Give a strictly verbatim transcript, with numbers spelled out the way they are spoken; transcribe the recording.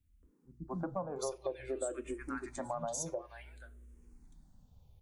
Você planejou sua atividade de fim de semana ainda?